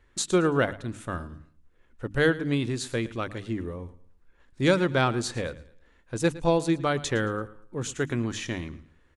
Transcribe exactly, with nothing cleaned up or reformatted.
stood erect and firm, prepared to meet his fate like a hero. The other bowed his head, as if palsied by terror or stricken with shame.